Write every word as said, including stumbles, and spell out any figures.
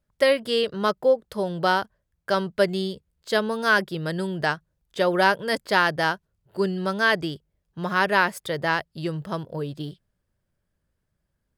ꯁꯦꯛꯇꯔꯒꯤ ꯃꯀꯣꯛ ꯊꯣꯡꯕ ꯀꯝꯄꯅꯤ ꯆꯥꯝꯃꯉꯥꯒꯤ ꯃꯅꯨꯡꯗ ꯆꯥꯎꯔꯥꯛꯅ ꯆꯥꯗ ꯀꯨꯟꯃꯉꯥꯗꯤ ꯃꯍꯥꯔꯥꯁꯇ꯭ꯔꯗ ꯌꯨꯝꯐꯝ ꯑꯣꯏꯔꯤ꯫